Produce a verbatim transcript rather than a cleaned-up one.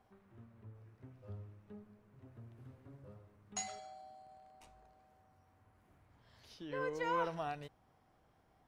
คิวประมาณนี้